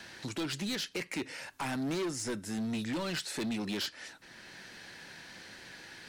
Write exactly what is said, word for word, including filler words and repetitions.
Os dois dias é que, à mesa de milhões de famílias